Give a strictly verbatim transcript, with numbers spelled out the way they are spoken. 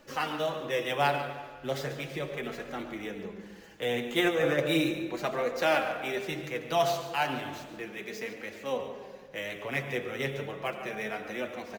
dejando de llevar los servicios que nos están pidiendo. Eh, quiero desde aquí pues, aprovechar y decir que dos años desde que se empezó eh, con este proyecto por parte del anterior concejal